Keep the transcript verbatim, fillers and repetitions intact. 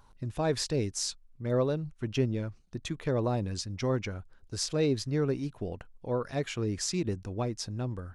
In five states, Maryland, Virginia, the two Carolinas, and Georgia, the slaves nearly equaled, or actually exceeded, the whites in number.